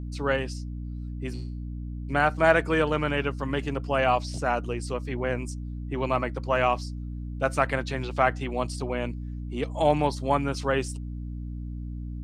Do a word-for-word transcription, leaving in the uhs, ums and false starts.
race. He's mathematically eliminated from making the playoffs, sadly. So if he wins, he will not make the playoffs. That's not going to change the fact he wants to win. He almost won this race